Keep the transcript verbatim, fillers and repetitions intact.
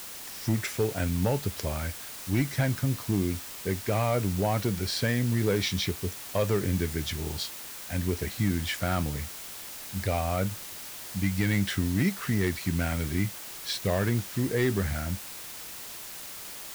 fruitful and multiply, we can conclude that God wanted the same relationship with other individuals and with a huge family. God, beginning to recreate humanity, starting through Abraham,